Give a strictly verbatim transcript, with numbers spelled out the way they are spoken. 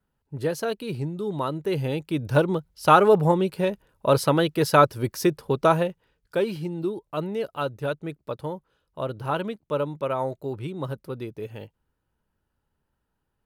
जैसा कि हिन्दू मानते हैं कि धर्म सार्वभौमिक है और समय के साथ विकसित होता है, कई हिन्दू अन्य आध्यात्मिक पथों और धार्मिक परंपराओं को भी महत्व देते हैं।